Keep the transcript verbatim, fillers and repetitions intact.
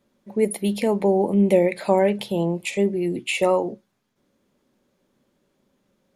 With Vico Bull on their Karl King tribute show.